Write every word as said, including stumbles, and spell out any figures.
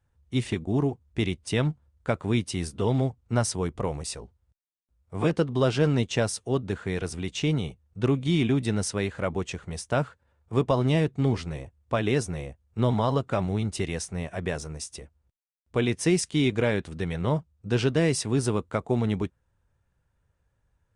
и фигуру перед тем, как выйти из дому на свой промысел. В этот блаженный час отдыха и развлечений другие люди на своих рабочих местах выполняют нужные, полезные, но мало кому интересные обязанности. Полицейские играют в домино, дожидаясь вызова к какому-нибудь